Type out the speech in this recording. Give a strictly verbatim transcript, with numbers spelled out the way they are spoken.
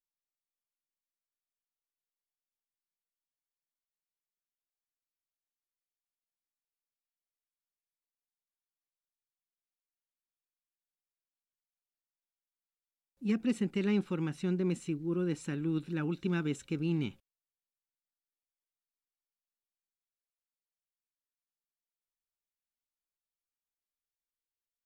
Ya presenté la información de mi seguro de salud la última vez que vine.